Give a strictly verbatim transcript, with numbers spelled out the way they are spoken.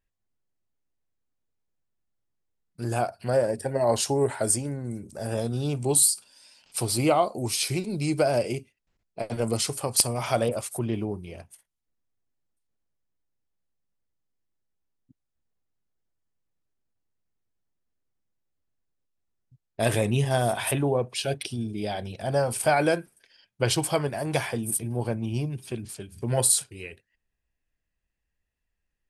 لا، ما تامر عاشور حزين، اغانيه بص فظيعه. وشيرين دي بقى ايه، انا بشوفها بصراحه لايقه في كل لون يعني. اغانيها حلوه بشكل، يعني انا فعلا بشوفها من انجح المغنيين في في في مصر يعني.